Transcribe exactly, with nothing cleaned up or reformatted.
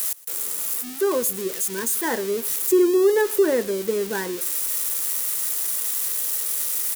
Dos días más tarde, firmó un acuerdo de varios